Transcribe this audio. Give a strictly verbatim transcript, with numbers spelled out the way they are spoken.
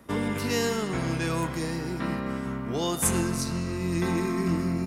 天留给我自己。